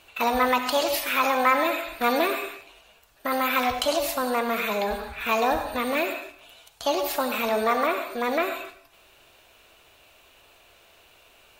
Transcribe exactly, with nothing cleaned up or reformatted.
Hallo Mama, Telefon, hallo Mama, Mama, Mama, hallo Telefon, Mama, hallo, hallo Mama, Telefon, hallo Mama, Mama.